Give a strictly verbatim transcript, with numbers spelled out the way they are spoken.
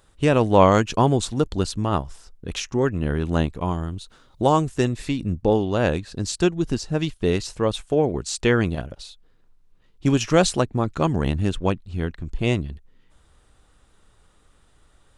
He had a large, almost lipless mouth, extraordinary lank arms, long thin feet and bow legs, and stood with his heavy face thrust forward, staring at us. He was dressed like Montgomery and his white-haired companion.